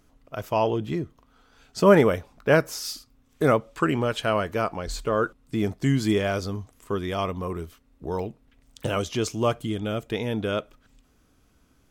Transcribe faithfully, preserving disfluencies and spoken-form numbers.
I followed you. So anyway, that's, you know, pretty much how I got my start, the enthusiasm for the automotive world. And I was just lucky enough to end up